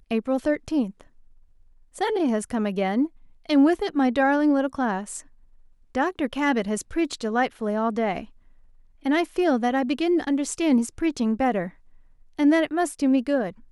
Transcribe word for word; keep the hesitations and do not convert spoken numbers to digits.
April thirteenth. Sunday has come again, and with it my darling little class. Doctor Cabot has preached delightfully all day, and I feel that I begin to understand his preaching better, and that it must do me good.